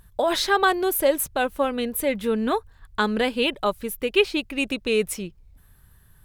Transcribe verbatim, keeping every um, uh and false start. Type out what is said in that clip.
অসামান্য সেল্স পারফরম্যান্সের জন্য আমরা হেড অফিস থেকে স্বীকৃতি পেয়েছি।